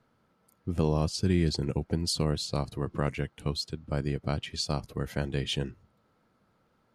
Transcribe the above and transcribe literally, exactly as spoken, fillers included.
Velocity is an open source software project hosted by the Apache Software Foundation.